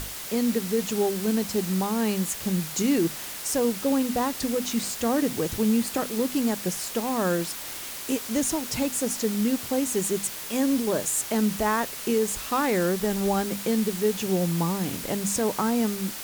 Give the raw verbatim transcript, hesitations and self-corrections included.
individual limited minds can do. So going back to what you started with, when you start looking at the stars, it, this all takes us to new places. It's endless, and that is higher than one individual mind. And so I am